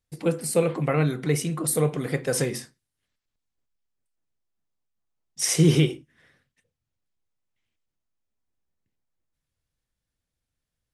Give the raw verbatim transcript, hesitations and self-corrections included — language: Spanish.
dispuesto solo a comprarme el Play cinco solo por el G T A seis. Sí,